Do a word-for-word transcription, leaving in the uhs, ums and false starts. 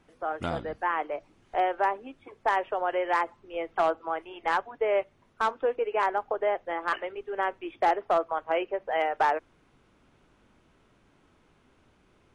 ارسال شده. بله و هیچ سرشماره رسمی سازمانی نبوده. همونطور که دیگه الان خود همه میدونن بیشتر سازمان هایی که برای